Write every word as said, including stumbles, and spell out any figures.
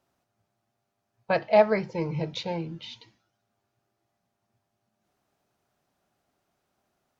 But everything had changed.